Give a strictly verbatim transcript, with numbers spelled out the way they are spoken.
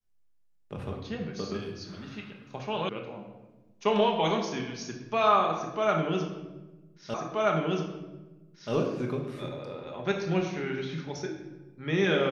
Pas femme. Ok, mais Pas c'est bœuf. c'est magnifique. Franchement, ouais, je suis à toi, hein. Tu vois, moi, par exemple, c'est c'est pas c'est pas la même raison. C'est Ah, pas la même raison. ah ouais, c'est quoi? Euh, en fait, moi, je, je suis français, mais euh,